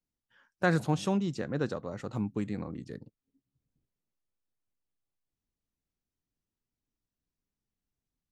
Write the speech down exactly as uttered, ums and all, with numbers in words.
但是从兄弟姐妹的角度来说，他们不一定能理解你。